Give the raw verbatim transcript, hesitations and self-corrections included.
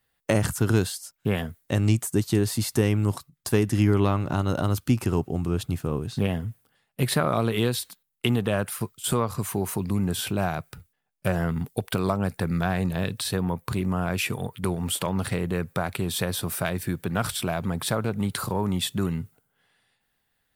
echte rust. Yeah. En niet dat je systeem nog twee, drie uur lang aan het, aan het piekeren op onbewust niveau is. Ja. Yeah. Ik zou allereerst inderdaad voor, zorgen voor voldoende slaap. Um, op de lange termijn, hè, het is helemaal prima als je door omstandigheden een paar keer zes of vijf uur per nacht slaapt. Maar ik zou dat niet chronisch doen.